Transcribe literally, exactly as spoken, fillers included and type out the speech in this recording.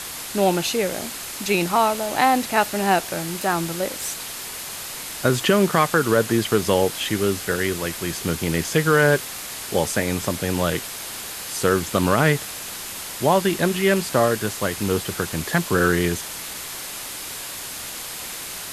Norma Shearer, Jean Harlow, and Katharine Hepburn down the list. As Joan Crawford read these results, she was very likely smoking a cigarette while saying something like, "Serves them right." While the M G M star disliked most of her contemporaries,